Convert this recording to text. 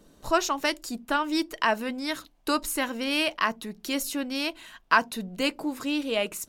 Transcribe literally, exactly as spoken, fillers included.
proche en fait qui t'invite à venir t'observer, à te questionner, à te découvrir et à expérimenter